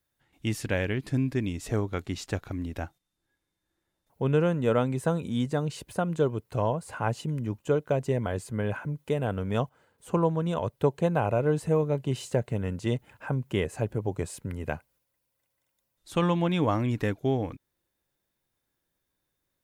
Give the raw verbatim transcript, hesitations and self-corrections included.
이스라엘을 든든히 세워가기 시작합니다. 오늘은 열왕기상 이 장 십삼 절부터 사십육 절까지의 말씀을 함께 나누며 솔로몬이 어떻게 나라를 세워가기 시작했는지 함께 살펴보겠습니다. 솔로몬이 왕이 되고